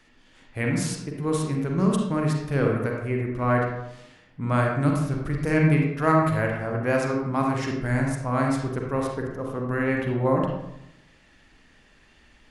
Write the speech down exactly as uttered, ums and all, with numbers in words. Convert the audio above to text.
Hence, it was in the most modest tone that he replied, "Might not the pretended drunkard have dazzled Mother Chupin's lines with the prospect of a brilliant reward?"